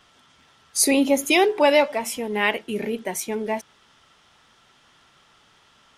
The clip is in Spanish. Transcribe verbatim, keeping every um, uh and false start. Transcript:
Su ingestión puede ocasionar irritación gástrica.